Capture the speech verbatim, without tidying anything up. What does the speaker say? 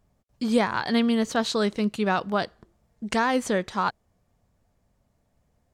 Yeah, and I mean, especially thinking about what guys are taught.